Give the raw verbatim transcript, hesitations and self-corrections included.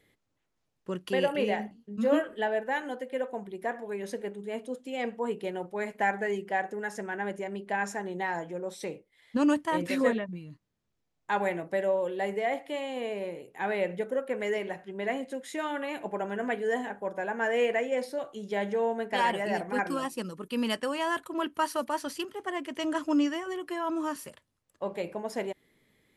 Porque, Pero mira, eh, yo ujú, la verdad no te quiero complicar porque yo sé que tú tienes tus tiempos y que no puedes estar dedicarte una semana metida en mi casa ni nada, yo lo sé. no, no es tanto igual, Entonces, amiga. ah, bueno, pero la idea es que, a ver, yo creo que me den las primeras instrucciones o por lo menos me ayudes a cortar la madera y eso y ya yo me Claro, encargaría y de después tú vas armarlo. haciendo, porque mira, te voy a dar como el paso a paso siempre para que tengas una idea de lo que vamos a hacer. Ok, ¿cómo sería?